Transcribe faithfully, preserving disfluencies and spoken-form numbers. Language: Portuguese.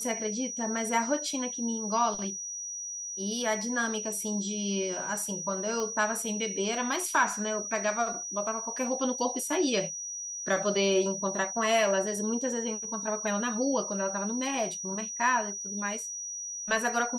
você acredita, mas é a rotina que me engole e a dinâmica, assim, de... Assim, quando eu tava sem bebê, era mais fácil, né? Eu pegava, botava qualquer roupa no corpo e saía para poder encontrar com ela. Às vezes, muitas vezes eu encontrava com ela na rua, quando ela tava no médico, no mercado e tudo mais. Mas agora, com